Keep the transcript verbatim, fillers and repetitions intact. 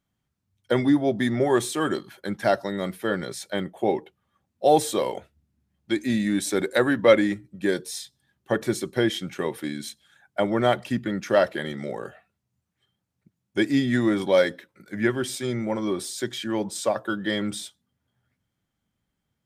and we will be more assertive in tackling unfairness, end quote. Also, the E U said everybody gets participation trophies, and we're not keeping track anymore. The E U is like, have you ever seen one of those six-year-old soccer games?